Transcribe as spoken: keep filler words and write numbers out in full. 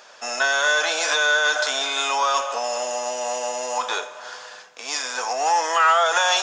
النار ذات الوقود إذ هم عليها